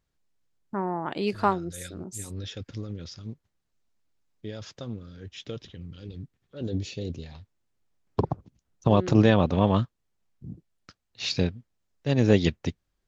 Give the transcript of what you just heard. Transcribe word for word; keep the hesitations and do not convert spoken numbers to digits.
Ha, iyi Herhalde yan- kalmışsınız. yanlış hatırlamıyorsam bir hafta mı, üç dört gün mü, öyle, öyle bir şeydi ya. Tam Hmm. hatırlayamadım ama işte denize gittik.